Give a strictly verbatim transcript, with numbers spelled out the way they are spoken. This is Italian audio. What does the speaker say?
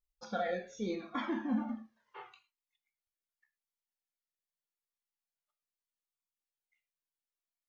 questo ragazzino.